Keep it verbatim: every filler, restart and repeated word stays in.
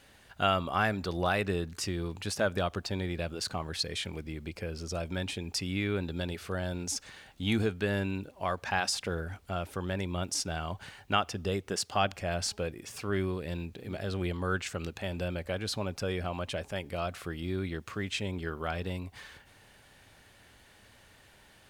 Um, I am delighted to just have the opportunity to have this conversation with you because, as I've mentioned to you and to many friends, you have been our pastor uh, for many months now, not to date this podcast, but through and as we emerge from the pandemic. I just want to tell you how much I thank God for you, your preaching, your writing.